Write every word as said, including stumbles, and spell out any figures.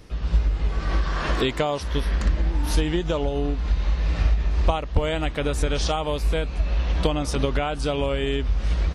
I kao što se i videlo u par poena kada se rešavao set, to nam se događalo i